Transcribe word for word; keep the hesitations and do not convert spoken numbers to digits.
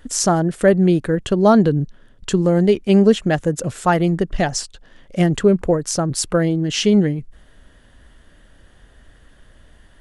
son, Fred Meeker, to London to learn the English methods of fighting the pest and to import some spraying machinery.